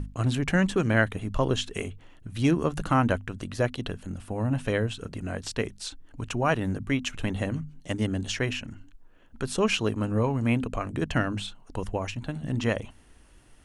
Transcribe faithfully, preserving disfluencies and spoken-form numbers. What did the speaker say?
On his return to America, he published a View of the Conduct of the Executive in the Foreign Affairs of the United States, which widened the breach between him and the administration. But socially, Monroe remained upon good terms with both Washington and Jay.